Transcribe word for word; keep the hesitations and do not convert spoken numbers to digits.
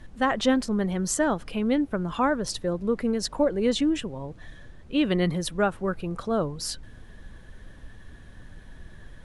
That gentleman himself came in from the harvest field looking as courtly as usual, even in his rough working clothes.